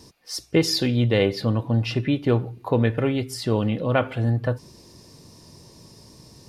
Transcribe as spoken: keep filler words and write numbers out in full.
Spesso gli dei sono concepiti come proiezioni o rappresentazioni